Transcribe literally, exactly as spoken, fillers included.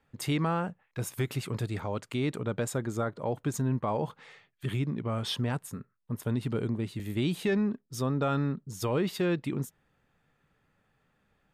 Ein Thema, das wirklich unter die Haut geht oder besser gesagt auch bis in den Bauch. Wir reden über Schmerzen. Und zwar nicht über irgendwelche Wehchen, sondern solche, die uns